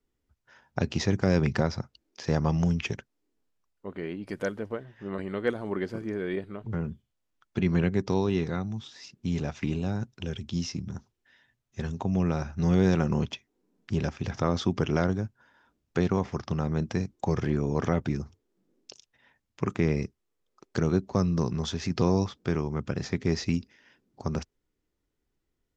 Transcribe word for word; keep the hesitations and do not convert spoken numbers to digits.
aquí cerca de mi casa. Se llama Muncher. Ok, ¿y qué tal te fue? Me imagino que las hamburguesas diez de diez, ¿no? Bueno, primero que todo llegamos y la fila larguísima. Eran como las nueve de la noche y la fila estaba súper larga, pero afortunadamente corrió rápido. Porque creo que cuando, no sé si todos, pero me parece que sí, cuando